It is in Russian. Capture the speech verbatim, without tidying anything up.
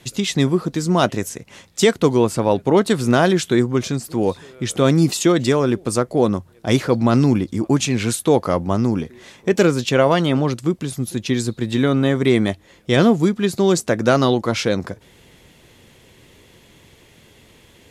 частичный выход из матрицы. Те, кто голосовал против, знали, что их большинство, и что они все делали по закону, а их обманули, и очень жестоко обманули. Это разочарование может выплеснуться через определенное время, и оно выплеснулось тогда на Лукашенко.